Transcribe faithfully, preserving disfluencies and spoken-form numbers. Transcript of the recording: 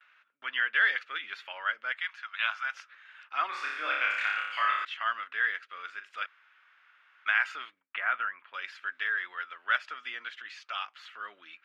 when you're at Dairy Expo, you just fall right back into it. Yeah. That's, I honestly feel like that's kind of part of the charm of Dairy Expo is it's like a massive gathering place for dairy where the rest of the industry stops for a week.